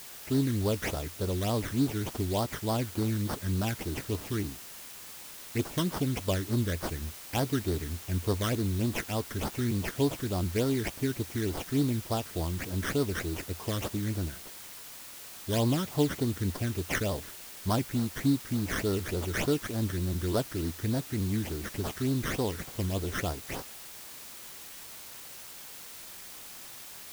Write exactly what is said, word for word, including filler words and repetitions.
streaming website that allows users to watch live games and matches for free. It functions by indexing, aggregating, and providing links out to streams hosted on various peer-to-peer streaming platforms and services across the Internet. While not hosting content itself, MyPTP serves as a search engine and directory connecting users to streams sourced from other sites.